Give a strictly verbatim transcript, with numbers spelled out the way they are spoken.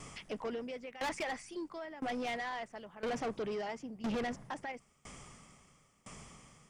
en Colombia llegar hacia las cinco de la mañana a desalojar a las autoridades indígenas hasta